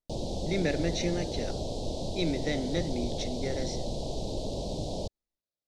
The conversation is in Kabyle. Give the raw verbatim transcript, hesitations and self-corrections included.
Limer mačči akka, imdanen ad myeǧǧen gar-asen.